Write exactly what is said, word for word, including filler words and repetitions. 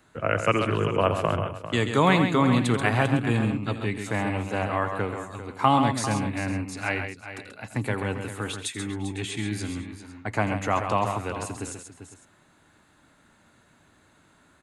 I thought it was really a lot of fun. Yeah, going going into it, I hadn't been a big fan of that arc of, of the comics, and, and I I think I read the first two issues and I kind of dropped off of it. I said, this